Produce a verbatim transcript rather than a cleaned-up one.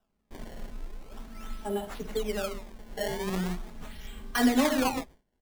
and that's the freedom. Um, and then all the